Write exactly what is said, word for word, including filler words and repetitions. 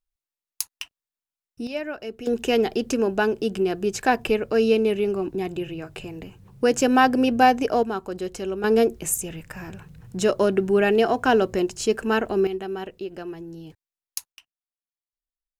Yiero e piny Kenya itimo bang' higini abich ka ker oyiene ringo nyadiriyo kende. Weche mag mibadhi omako jotelo mang'eny e sirkal. Jo od bura ne okalo pend chik mar omenda mar higa manyien.